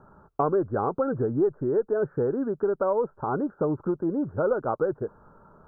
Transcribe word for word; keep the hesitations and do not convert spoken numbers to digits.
અમે જ્યાં પણ જઈએ છીએ ત્યાં શેરી વિક્રેતાઓ સ્થાનિક સંસ્કૃતિની ઝલક આપે છે.